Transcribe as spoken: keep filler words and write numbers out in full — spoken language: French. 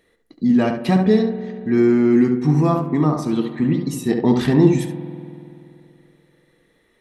Il a capé le, le pouvoir humain. Ça veut dire que lui, il s'est entraîné jusqu'à